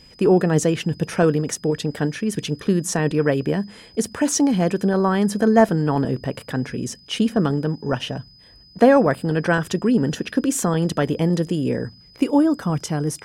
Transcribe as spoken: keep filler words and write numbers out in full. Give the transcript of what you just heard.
The Organisation of Petroleum Exporting Countries, which includes Saudi Arabia, is pressing ahead with an alliance with eleven non-OPEC countries, chief among them Russia. They are working on a draft agreement which could be signed by the end of the year. The oil cartel is